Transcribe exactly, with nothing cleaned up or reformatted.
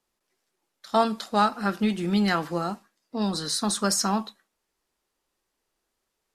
trente-trois avenue du Minervois, onze, cent soixante,